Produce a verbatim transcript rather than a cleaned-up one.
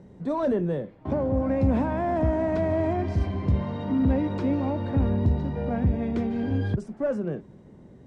doing in there? Holding hands, making all kinds of plans. Mister President,